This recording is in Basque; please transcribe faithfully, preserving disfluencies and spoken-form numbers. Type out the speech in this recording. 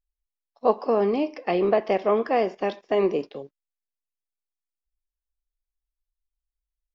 Joko honek hainbat erronka ezartzen ditu.